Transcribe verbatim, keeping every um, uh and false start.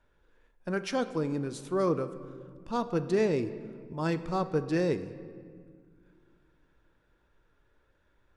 and a chuckling in his throat of, "Papa Day, my Papa Day."